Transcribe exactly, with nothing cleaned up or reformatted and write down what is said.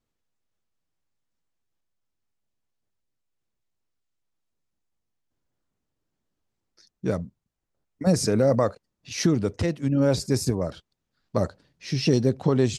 Ya mesela bak, şurada TED Üniversitesi var. Bak şu şeyde kolej